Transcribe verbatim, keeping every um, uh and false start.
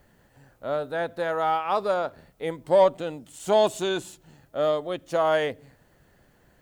uh, that there are other important sources uh, which I